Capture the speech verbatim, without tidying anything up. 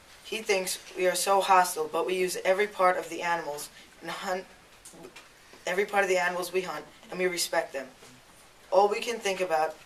He thinks we are so hostile, but we use every part of the animals and hunt every part of the animals we hunt, and we respect them. All we can think about